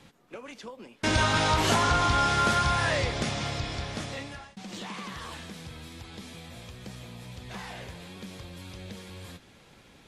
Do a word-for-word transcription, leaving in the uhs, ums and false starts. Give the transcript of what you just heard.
Nobody told me.